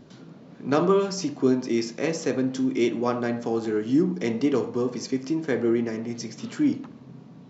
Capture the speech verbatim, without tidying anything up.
Number sequence IS S seven two eight one nine four Zero U and Date of birth IS fifteen February nineteen sixty three